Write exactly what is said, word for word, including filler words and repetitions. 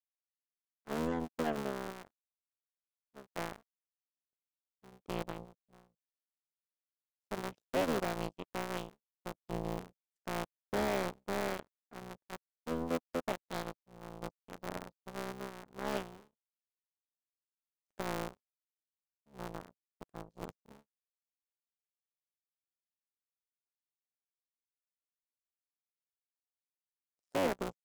人間ってあの、なんか、なんて言えばいいのかな。その一人が短い時に使って、で、あの、カッティングとかってあると思うんですけど、それをまあ、前に使うものって感じですね。そうです